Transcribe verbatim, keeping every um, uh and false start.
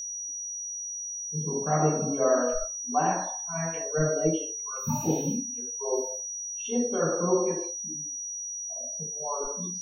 This will probably be our last time in Revelation for a couple weeks. We'll shift our focus to uh, some more